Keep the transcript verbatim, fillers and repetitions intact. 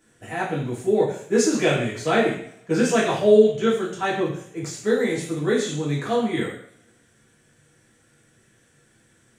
happened before. This has got to be exciting because it's like a whole different type of experience for the racers when they come here.